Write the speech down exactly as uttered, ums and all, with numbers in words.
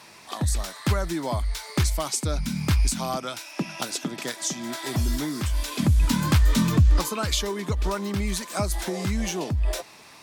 outside. Wherever you are, it's faster, it's harder, and it's going to get you in the mood. On tonight's show, we've got brand new music as per usual.